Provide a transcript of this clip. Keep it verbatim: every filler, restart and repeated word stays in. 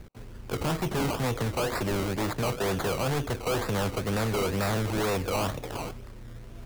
The computational complexity of these methods are only proportional to the number of non-zero blanks.